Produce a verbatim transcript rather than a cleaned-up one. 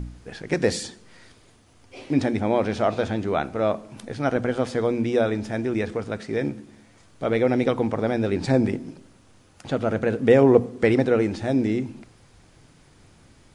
Aquest és un incendi famós, és Horta de Sant Joan, però és una represa el segon dia de l'incendi, el dia després de l'accident, per veure una mica el comportament de l'incendi. Veu el perímetre de l'incendi,